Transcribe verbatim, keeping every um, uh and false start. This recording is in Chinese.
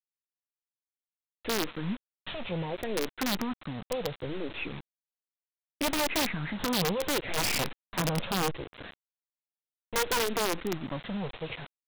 祖坟是指埋葬有众多祖辈的坟墓群，一般至少是从农业开始才能称为祖坟。每个人都有自己的生命磁场，